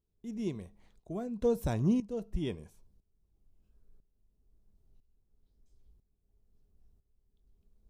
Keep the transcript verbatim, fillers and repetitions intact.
Y dime, ¿cuántos añitos tienes?